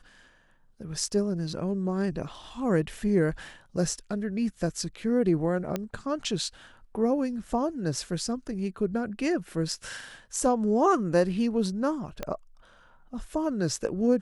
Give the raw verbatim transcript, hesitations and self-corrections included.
There was still in his own mind a horrid fear lest underneath that security were an unconscious, growing fondness for something he could not give, for some one that he was not, a, a fondness that would,